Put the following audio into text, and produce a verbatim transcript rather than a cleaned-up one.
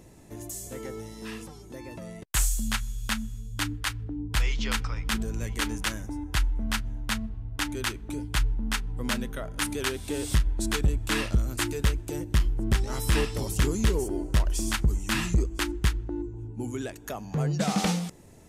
Major click. Do the leg, get this dance. Get it, get. Romantic crowd, get it, get. Get it, get. Uh, get it, get. I float off yo yo. Yo yo. Move it like Amanda.